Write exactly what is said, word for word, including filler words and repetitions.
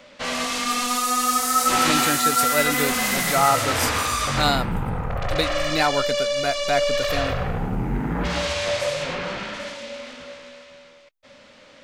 internships that led into a, a job that's, um, but now work at the back, back with the family.